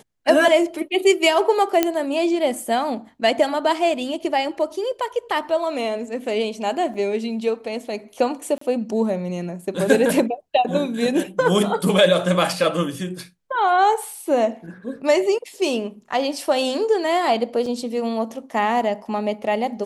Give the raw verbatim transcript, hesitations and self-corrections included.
Eu falei, porque se vier alguma coisa na minha direção, vai ter uma barreirinha que vai um pouquinho impactar, pelo menos. Eu falei, gente, nada a ver. Hoje em dia eu penso, falei, como que você foi burra, menina? Você poderia ter baixado o vidro. Muito melhor ter baixado o vidro. Nossa! Mas enfim, a gente foi indo, né? Aí depois a gente viu um outro cara com uma metralhadora.